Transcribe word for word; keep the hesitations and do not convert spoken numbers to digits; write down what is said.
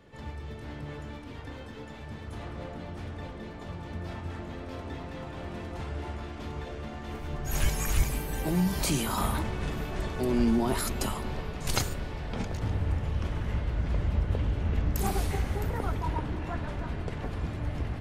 Un tío. Un muerto.